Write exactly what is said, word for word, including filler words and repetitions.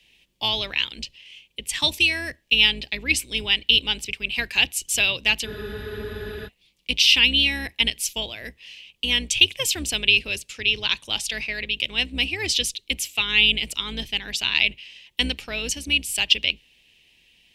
all around. It's healthier, and I recently went eight months between haircuts, so that's a... It's shinier and it's fuller. And take this from somebody who has pretty lackluster hair to begin with. My hair is just, it's fine. It's on the thinner side. And the Prose has made such a big